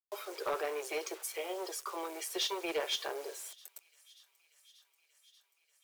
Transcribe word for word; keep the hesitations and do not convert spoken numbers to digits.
und organisierte Zellen des kommunistischen Widerstandes.